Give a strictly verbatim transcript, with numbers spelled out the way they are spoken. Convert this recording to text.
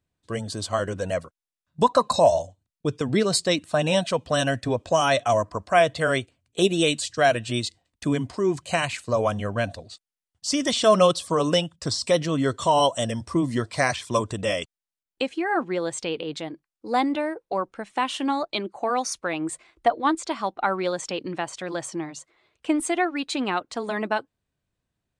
Springs is harder than ever. Book a call with the Real Estate Financial Planner to apply our proprietary eighty-eight strategies to improve cash flow on your rentals. See the show notes for a link to schedule your call and improve your cash flow today. If you're a real estate agent, lender, or professional in Coral Springs that wants to help our real estate investor listeners, consider reaching out to learn about